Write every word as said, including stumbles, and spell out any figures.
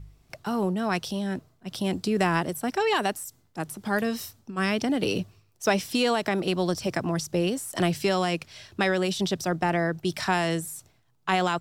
oh no, I can't, I can't do that. It's like, oh yeah, that's, that's a part of my identity. So I feel like I'm able to take up more space, and I feel like my relationships are better because I allow